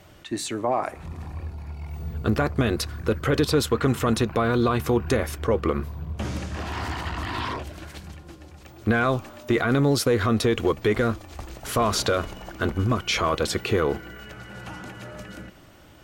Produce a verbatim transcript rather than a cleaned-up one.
to survive. And that meant that predators were confronted by a life-or-death problem. Now, the animals they hunted were bigger, faster, and much harder to kill.